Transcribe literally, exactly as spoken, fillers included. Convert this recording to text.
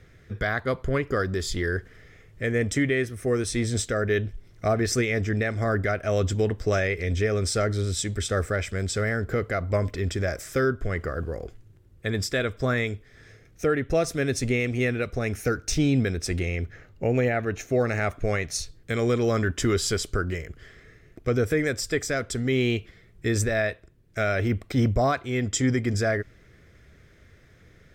backup point guard this year. And then two days before the season started, obviously Andrew Nembhard got eligible to play, and Jalen Suggs was a superstar freshman, so Aaron Cook got bumped into that third point guard role. And instead of playing thirty-plus minutes a game, he ended up playing thirteen minutes a game, only averaged four and a half points, and a little under two assists per game. But the thing that sticks out to me is that uh, he he bought into the Gonzaga